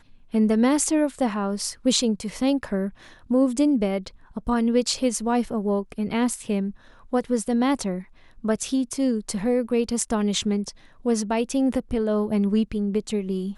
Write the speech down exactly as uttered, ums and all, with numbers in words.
And the master of the house, wishing to thank her, moved in bed, upon which his wife awoke and asked him what was the matter. But he too, to her great astonishment, was biting the pillow and weeping bitterly.